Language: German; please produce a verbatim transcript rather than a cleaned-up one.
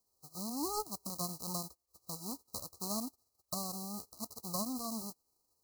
wie hat mir dann jemand versucht zu erklären, ähm, hat London